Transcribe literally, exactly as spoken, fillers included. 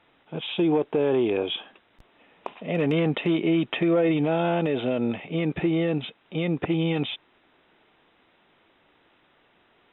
Let's see what that is. And an N T E two eighty-nine is an N P N N P N